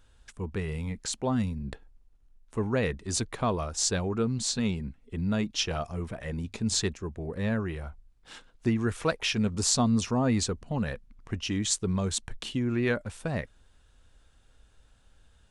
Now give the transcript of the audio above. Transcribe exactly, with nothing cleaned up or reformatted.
for being explained. For red is a colour seldom seen in nature over any considerable area. The reflection of the sun's rays upon it produced the most peculiar effect.